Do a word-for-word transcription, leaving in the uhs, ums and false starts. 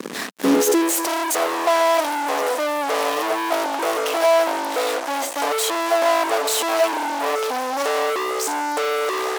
Without you on the train, I can lose.